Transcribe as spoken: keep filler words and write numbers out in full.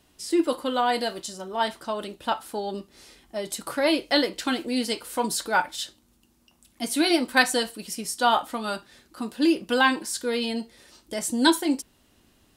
Super Collider, which is a live coding platform uh, to create electronic music from scratch. It's really impressive because you start from a complete blank screen. There's nothing to